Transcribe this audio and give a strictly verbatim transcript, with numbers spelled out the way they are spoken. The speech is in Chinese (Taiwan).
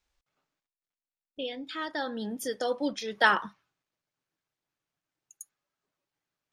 连他的名字都不知道